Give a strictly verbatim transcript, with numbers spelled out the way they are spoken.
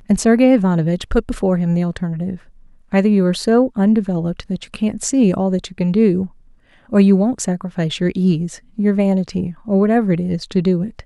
And Sergei Ivanovich put before him the alternative. Either you are so undeveloped that you can't see all that you can do, or you won't sacrifice your ease, your vanity, or whatever it is to do it.